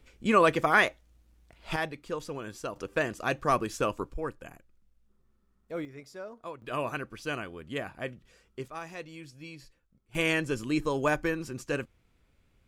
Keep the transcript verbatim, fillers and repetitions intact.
you know, like if I had to kill someone in self-defense, I'd probably self-report that. Oh, you think so? Oh, oh, one hundred percent I would, yeah. I'd, if I had to use these hands as lethal weapons instead of